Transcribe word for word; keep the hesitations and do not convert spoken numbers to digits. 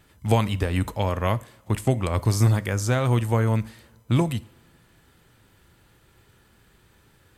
van idejük arra, hogy foglalkozzanak ezzel, hogy vajon logik